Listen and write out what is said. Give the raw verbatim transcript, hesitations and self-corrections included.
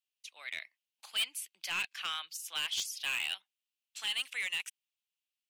order. Quince dot com slash style. Planning for your next